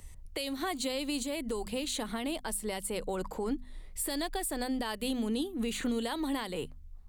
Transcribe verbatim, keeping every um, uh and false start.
तेव्हा जयविजय दोघे शहाणे असल्याचे ओळखून सनकसनंदादी मुनी विष्णूला म्हणाले.